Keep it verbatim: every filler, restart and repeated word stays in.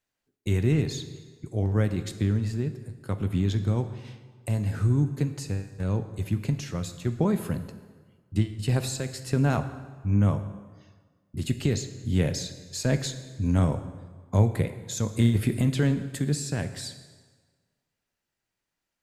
It is. You already experienced it a couple of years ago. And who can tell if you can trust your boyfriend? Did you have sex till now? No. Did you kiss? Yes. Sex? No. Okay, so if you enter into the sex,